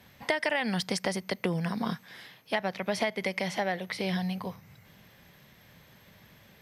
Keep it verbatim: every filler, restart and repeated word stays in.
Aika rennosti sitä sitten duunaamaan. Jäpät rupesi heti tekemään sävellyksiä ihan niin kuin